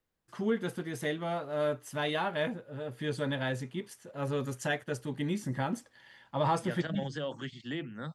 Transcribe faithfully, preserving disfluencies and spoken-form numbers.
Cool, dass du dir selber äh, zwei Jahre äh, für so eine Reise gibst. Also das zeigt, dass du genießen kannst. Aber hast du Ja für klar, man dich, muss ja auch richtig leben, ne?